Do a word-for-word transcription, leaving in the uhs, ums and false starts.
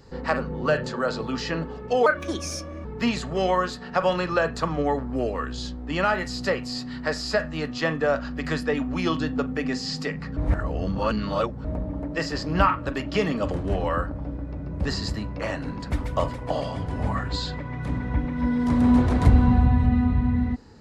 haven't led to resolution or peace. These wars have only led to more wars. The United States has set the agenda because they wielded the biggest stick. This is not the beginning of a war. This is the end of all wars.